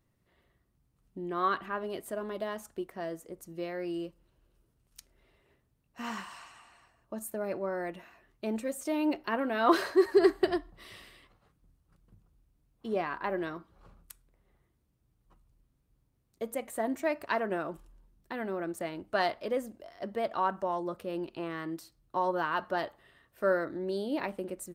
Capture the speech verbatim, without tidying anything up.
not having it sit on my desk because it's very, what's the right word? Interesting? I don't know. Yeah, I don't know. It's eccentric. I don't know. I don't know what I'm saying, but it is a bit oddball looking and all that. But for me, I think it's